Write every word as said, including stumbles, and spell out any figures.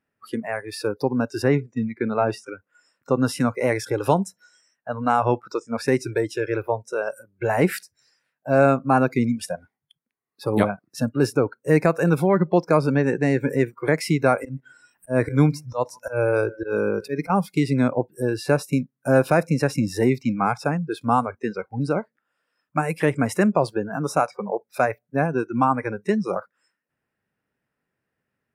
Mocht je hem ergens uh, tot en met de zeventiende kunnen luisteren, dan is hij nog ergens relevant. En daarna hopen we dat hij nog steeds een beetje relevant uh, blijft. Uh, maar dan kun je niet meer stemmen. Zo ja. uh, simpel is het ook. Ik had in de vorige podcast, nee, even, even correctie daarin, uh, genoemd dat uh, de Tweede Kamerverkiezingen op uh, zestien, uh, vijftien, zestien, zeventien maart zijn. Dus maandag, dinsdag, woensdag. Maar ik kreeg mijn stempas binnen en er staat gewoon op vijf, ja, de, de maandag en de dinsdag.